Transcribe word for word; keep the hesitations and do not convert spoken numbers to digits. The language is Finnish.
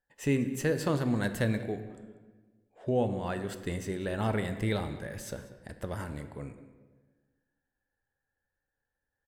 Siin, se, se on semmoinen, että sen niinku huomaa justiin silleen arjen tilanteessa, että vähän niin kuin